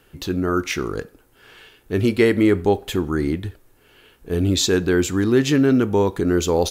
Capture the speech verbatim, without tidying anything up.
to nurture it. And he gave me a book to read. And he said, there's religion in the book, and there's also